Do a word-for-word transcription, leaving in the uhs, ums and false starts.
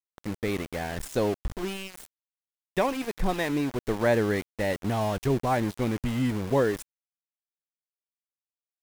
conveyed it, guys. So please don't even come at me with the rhetoric that, nah, Joe Biden's going to be even worse.